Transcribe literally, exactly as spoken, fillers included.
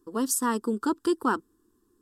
Website cung cấp kết quả